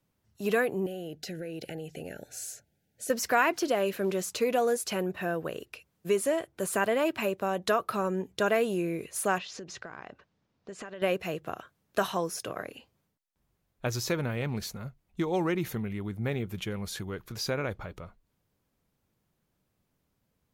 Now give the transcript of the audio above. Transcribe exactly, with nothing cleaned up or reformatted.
You don't need to read anything else. Subscribe today from just two dollars ten per week. Visit thesaturdaypaper.com.au slash subscribe. The Saturday Paper, the whole story. As a seven a m listener, you're already familiar with many of the journalists who work for the Saturday Paper.